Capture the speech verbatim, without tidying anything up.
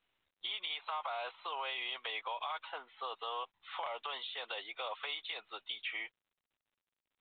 伊丽莎白是位于美国阿肯色州富尔顿县的一个非建制地区。